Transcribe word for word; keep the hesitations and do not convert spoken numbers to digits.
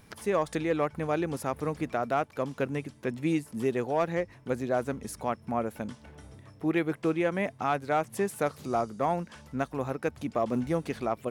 से ऑस्ट्रेलिया लौटने वाले मुसाफिरों की तादाद कम करने की तजवीज़ ज़ेर गौर है वज़ीर-ए-आज़म स्कॉट मॉरिसन। पूरे विक्टोरिया में आज रात से सख्त लॉकडाउन, नक़्ल व हरकत की पाबंदियों की खिलाफ